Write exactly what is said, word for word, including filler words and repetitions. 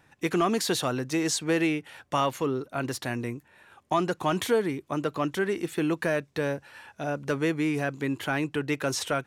Economic sociology is very powerful understanding. On the contrary, on the contrary, if you look at uh, uh, the way we have been trying to deconstruct